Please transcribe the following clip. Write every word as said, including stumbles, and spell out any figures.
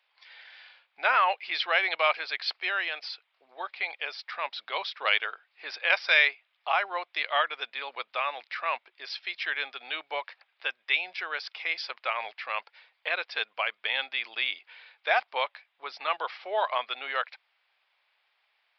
Now he's writing about his experience working as Trump's ghostwriter. His essay, I Wrote the Art of the Deal with Donald Trump, is featured in the new book, The Dangerous Case of Donald Trump, edited by Bandy Lee. That book was number four on the New York